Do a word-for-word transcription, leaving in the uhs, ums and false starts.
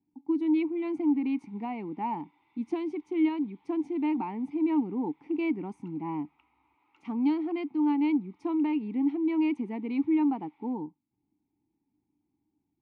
꾸준히 훈련생들이 증가해오다 이천십칠 년 육천칠백사십삼 명으로 크게 늘었습니다. 작년 한 해 동안은 육천백칠십일 명의 제자들이 훈련받았고